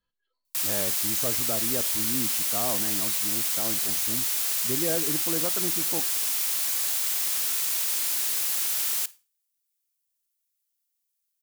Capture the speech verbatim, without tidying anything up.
É, que isso ajudaria a Twitch e tal, né, em audiência e tal, em consumo. Ele, ele falou exatamente isso. Falou...